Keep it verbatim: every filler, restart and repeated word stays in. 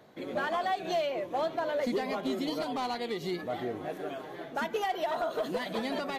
ভালো লাগে বহুত ভালো লাগে সিটাকে কি জিনিস ভালো লাগে বেশি বাটিয়ারি না ইঞ্জিন তো